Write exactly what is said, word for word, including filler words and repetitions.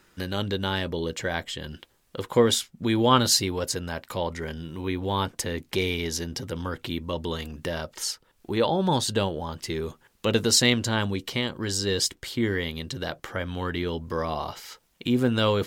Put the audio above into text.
an undeniable attraction. Of course, we want to see what's in that cauldron. We want to gaze into the murky, bubbling depths. We almost don't want to, but at the same time, we can't resist peering into that primordial broth. Even though if